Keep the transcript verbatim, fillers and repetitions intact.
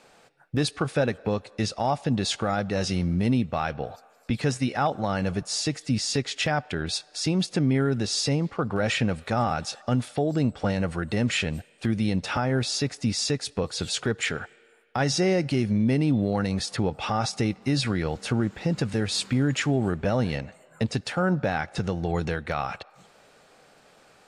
This prophetic book is often described as a mini-Bible because the outline of its sixty-six chapters seems to mirror the same progression of God's unfolding plan of redemption through the entire sixty-six books of Scripture. Isaiah gave many warnings to apostate Israel to repent of their spiritual rebellion and to turn back to the Lord their God.